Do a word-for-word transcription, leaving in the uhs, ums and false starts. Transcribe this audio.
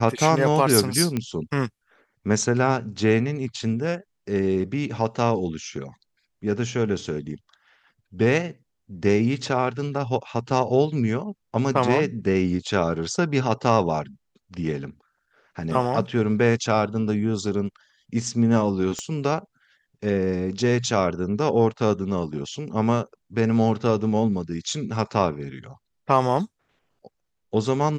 Hata Şunu ne oluyor biliyor yaparsınız. musun? Hı, Mesela C'nin içinde e, bir hata oluşuyor. Ya da şöyle söyleyeyim. B D'yi çağırdığında ho- hata olmuyor ama tamam. C D'yi çağırırsa bir hata var diyelim. Hani Tamam. atıyorum B çağırdığında user'ın ismini alıyorsun da e, C çağırdığında orta adını alıyorsun ama benim orta adım olmadığı için hata veriyor. Tamam. O zaman